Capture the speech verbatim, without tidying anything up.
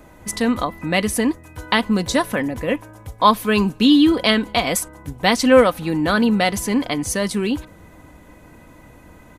System of Medicine at Muzaffarnagar, offering B U M S, Bachelor of Unani Medicine and Surgery,